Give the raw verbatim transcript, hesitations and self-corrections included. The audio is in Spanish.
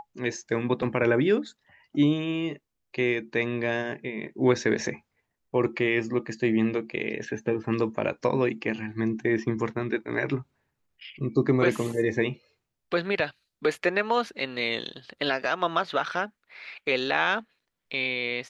este, un botón para la BIOS y que tenga eh, U S B C, porque es lo que estoy viendo que se está usando para todo y que realmente es importante tenerlo. ¿Tú qué me Pues, recomendarías ahí? pues mira, pues tenemos en el, en la gama más baja el A